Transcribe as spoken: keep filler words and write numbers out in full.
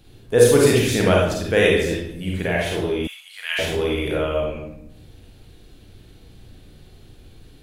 That's what's interesting about this debate, is that you could actually, you can actually um,